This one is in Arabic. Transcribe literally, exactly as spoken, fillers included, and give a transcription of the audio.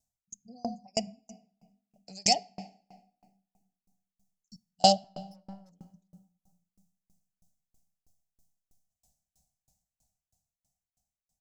بجد اه